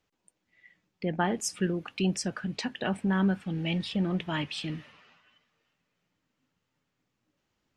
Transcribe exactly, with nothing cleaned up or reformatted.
Der Balzflug dient zur Kontaktaufnahme von Männchen und Weibchen.